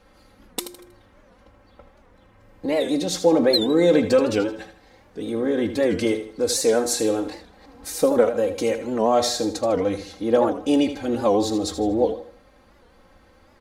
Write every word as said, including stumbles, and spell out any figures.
Now you just want to be really diligent that you really do get the sound sealant filled up that gap nice and tightly. You don't want any pinholes in this wall.